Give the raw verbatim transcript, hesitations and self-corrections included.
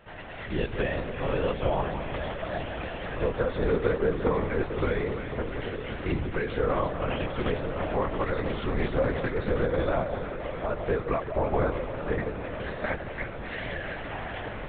Y el vento de los sueños, dotación de pendones play, impresionado para el instrumento, por el instrumento este que se revela ante el Black Power.